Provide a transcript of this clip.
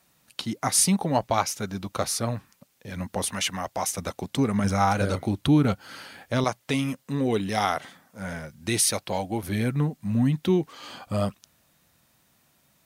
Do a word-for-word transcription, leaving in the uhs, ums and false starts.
que, assim como a pasta de educação, eu não posso mais chamar a pasta da cultura, mas a área é. da cultura, ela tem um olhar é, desse atual governo muito uh,